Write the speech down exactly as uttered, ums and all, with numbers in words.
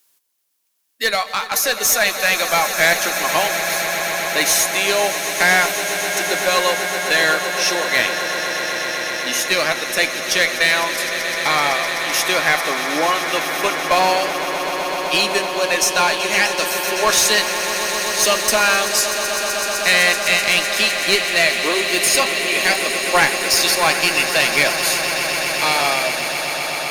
You know, I, I said the same thing about Patrick Mahomes. They still have to develop their short game. You still have to take the check downs. Uh, you still have to run the football, even when it's not. You have to force it sometimes and, and, and keep getting that groove. It's something you have to practice, just like anything else. Uh,